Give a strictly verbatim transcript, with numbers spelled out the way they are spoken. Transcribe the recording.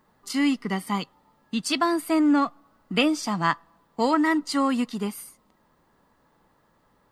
注意ください。いちばん線の電車は方南町行きです。